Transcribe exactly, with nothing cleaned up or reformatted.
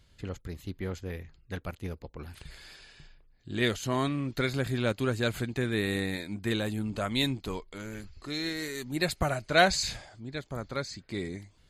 y los principios de, del Partido Popular. Leo, son tres legislaturas ya al frente de, del ayuntamiento. Eh, ¿qué, miras para atrás, miras para atrás y qué,